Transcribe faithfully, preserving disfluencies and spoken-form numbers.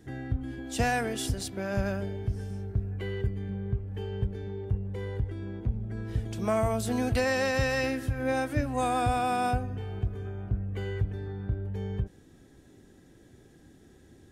cherish this breath. Tomorrow's a new day for everyone.